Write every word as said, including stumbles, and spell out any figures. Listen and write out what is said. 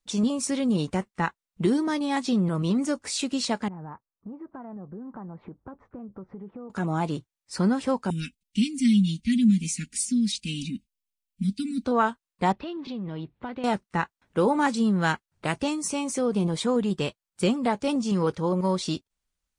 辞任するに至ったルーマニア人の民族主義者からは、自らの文化の出発点とする評価もあり、その評価は現在に至るまで錯綜している。もともとはラテン人の一派であったローマ人はラテン戦争での勝利で全ラテン人を統合し、